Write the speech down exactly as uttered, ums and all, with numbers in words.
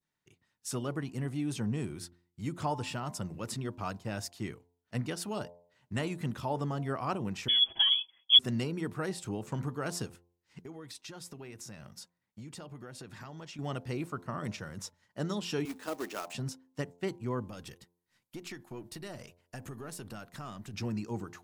Celebrity interviews or news, you call the shots on what's in your podcast queue. And guess what? Now you can call them on your auto insurance with the Name Your Price tool from Progressive. It works just the way it sounds. You tell Progressive how much you want to pay for car insurance, and they'll show you coverage options that fit your budget. Get your quote today at progressive dot com to join the over